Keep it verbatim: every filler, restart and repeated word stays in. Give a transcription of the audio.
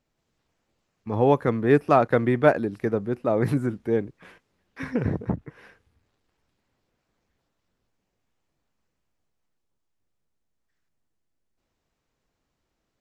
ما هو كان بيطلع، كان بيبقلل كده، بيطلع وينزل تاني.